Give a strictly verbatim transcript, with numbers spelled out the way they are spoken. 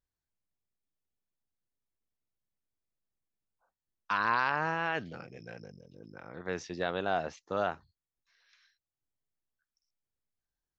Ah, no, no, no, no, no, no, no, pues eso ya me la das toda.